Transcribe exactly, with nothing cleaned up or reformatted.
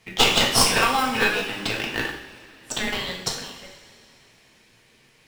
Jiu-jitsu. How long have you been doing that? Started in twenty fifteen.